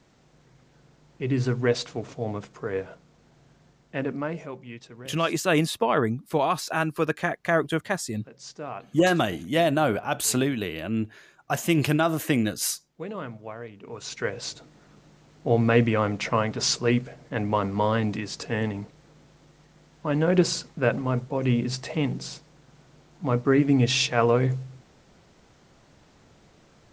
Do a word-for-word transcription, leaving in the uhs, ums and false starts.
It is a restful form of prayer, and it may help you to rest. Like you say, inspiring for us and for the ca- character of Cassian. Let's start. Yeah, mate. Yeah, no, absolutely. And I think another thing that's... When I'm worried or stressed, or maybe I'm trying to sleep and my mind is turning, I notice that my body is tense. My breathing is shallow.